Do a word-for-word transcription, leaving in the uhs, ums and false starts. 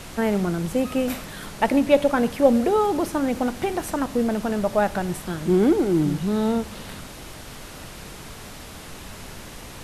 Naye ni mwanamuziki. Lakini pia toka nikiwa mdogo sana nilikuwa napenda sana kuimba, nilikuwa naimba kwa kanisani. Mm. Mhm.